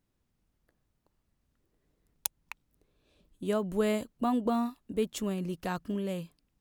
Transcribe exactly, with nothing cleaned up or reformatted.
Yɔ́ bwɛ́ gbɔ́ŋ-gbɔ́ŋ bé cwɛ́ŋ lika kúŋ lɛ́.